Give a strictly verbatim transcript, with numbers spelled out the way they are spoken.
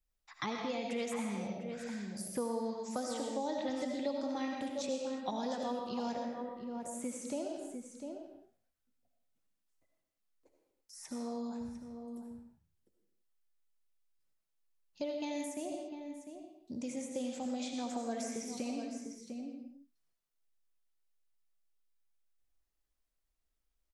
I P address and more. So first of all, run the below command to check all about your your system. System. So, so here you can see, you can see this is the information of our system. Our system.